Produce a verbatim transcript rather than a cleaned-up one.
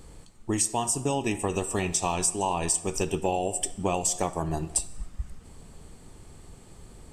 Responsibility for the franchise lies with the devolved Welsh Government.